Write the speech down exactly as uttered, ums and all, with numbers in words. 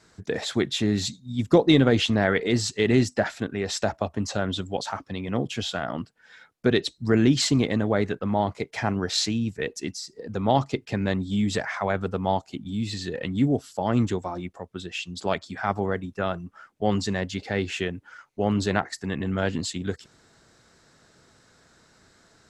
this, which is you've got the innovation there. It is, it is definitely a step up in terms of what's happening in ultrasound, but it's releasing it in a way that the market can receive it. It's the market can then use it however the market uses it. And you will find your value propositions like you have already done. One's in education, one's in accident and emergency, looking